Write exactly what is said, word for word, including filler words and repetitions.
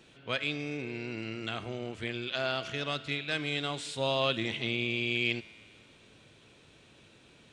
وإنه في الآخرة لمن الصالحين.